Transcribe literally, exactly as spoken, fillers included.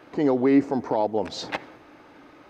away from problems.